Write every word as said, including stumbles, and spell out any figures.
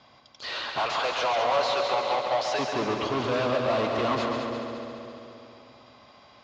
Alfred Jean Roy cependant pensait que le trouvère a été influencé